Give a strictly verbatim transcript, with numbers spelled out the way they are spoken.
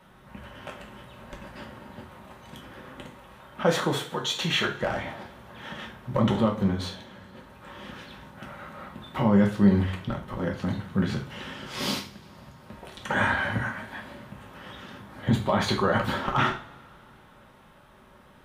High school sports t-shirt guy, bundled up in his polyethylene, not polyethylene, what is it? His plastic wrap.